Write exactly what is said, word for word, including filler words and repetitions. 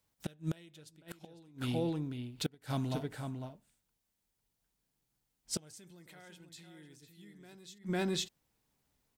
that may just be calling me, calling me to become love. To become love. So my simple encouragement to you is if you manage, manage